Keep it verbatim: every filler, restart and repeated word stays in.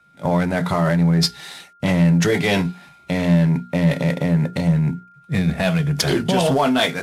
or in that car anyways, and drinking and and and and, and having a good time. Just well, one night.